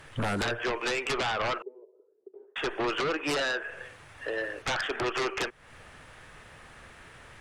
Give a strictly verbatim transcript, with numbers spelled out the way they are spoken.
از جمله اینکه به هر حال بخش بزرگی از بخش بزرگ